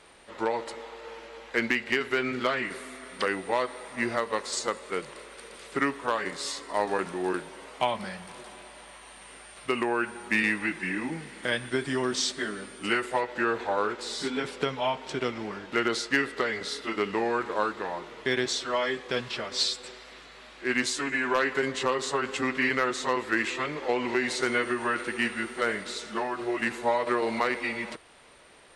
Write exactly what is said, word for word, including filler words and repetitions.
brought and be given life by what you have accepted through Christ our Lord. Amen. The Lord be with you. And with your spirit. Lift up your hearts. We lift them up to the Lord. Let us give thanks to the Lord our God. It is right and just. It is truly right and just, our duty and our salvation, always and everywhere to give you thanks, Lord, Holy Father, Almighty and eternal.